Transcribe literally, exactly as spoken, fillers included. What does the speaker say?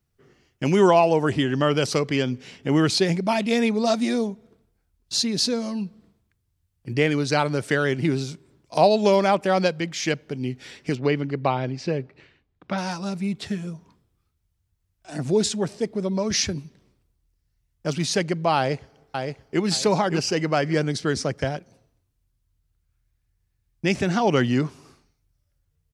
And we were all over here. Remember this, Opie? And, and we were saying, goodbye, Danny. We love you. See you soon. And Danny was out on the ferry, and he was all alone out there on that big ship, and he, he was waving goodbye. And he said, goodbye, I love you too. And our voices were thick with emotion as we said goodbye. I, it was so hard to say goodbye if you had an experience like that. Nathan, how old are you?